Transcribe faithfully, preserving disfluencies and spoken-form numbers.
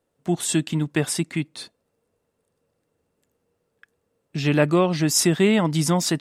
pour ceux qui nous persécutent. J'ai la gorge serrée en disant cette